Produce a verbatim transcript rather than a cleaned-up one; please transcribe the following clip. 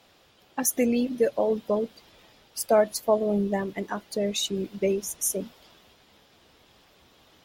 As they leave the old boat starts following them and after she bays sink.